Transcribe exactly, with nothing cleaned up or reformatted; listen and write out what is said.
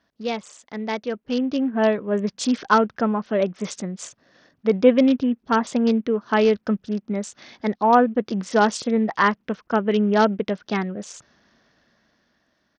Yes, and that your painting her was the chief outcome of her existence, the divinity passing into higher completeness, and all but exhausted in the act of covering your bit of canvas.